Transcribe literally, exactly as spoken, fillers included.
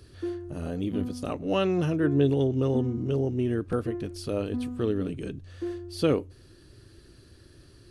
Uh, and even if it's not one hundred mill, mill, millimeter perfect, it's uh, it's really, really good. So